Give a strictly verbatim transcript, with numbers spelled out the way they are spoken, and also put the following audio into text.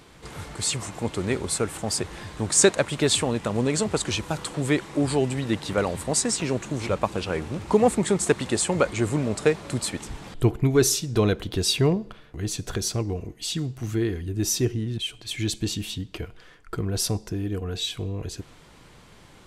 que si vous vous cantonnez au sol français. Donc cette application en est un bon exemple parce que je n'ai pas trouvé aujourd'hui d'équivalent en français. Si j'en trouve, je la partagerai avec vous. Comment fonctionne cette application? bah, Je vais vous le montrer tout de suite. Donc nous voici dans l'application. Vous voyez, c'est très simple. Bon, ici, vous pouvez, il y a des séries sur des sujets spécifiques comme la santé, les relations, et cetera.